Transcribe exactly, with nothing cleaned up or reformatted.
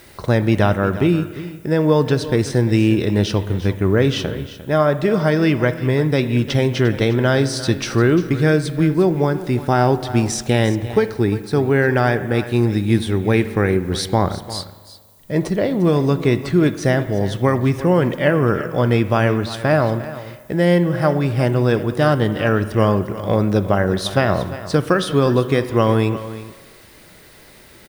clamby.rb, and then we'll just paste in the initial configuration. Now I do highly recommend that you change your daemonize to true, because we will want the file to be scanned quickly so we're not making the user wait for a response. And today we'll look at two examples where we throw an error on a virus found, and then how we handle it without an error thrown on the virus found. So first we'll look at throwing